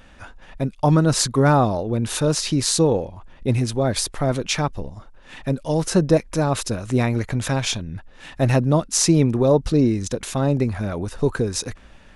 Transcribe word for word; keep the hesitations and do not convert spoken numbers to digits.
an ominous growl when first he saw, in his wife's private chapel, an altar decked after the Anglican fashion, and had not seemed well pleased at finding her with hookers